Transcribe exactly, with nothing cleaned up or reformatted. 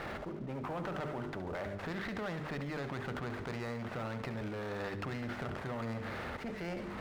di incontro tra culture. Sei riuscito a inserire questa tua esperienza anche nelle tue illustrazioni? Sì, sì,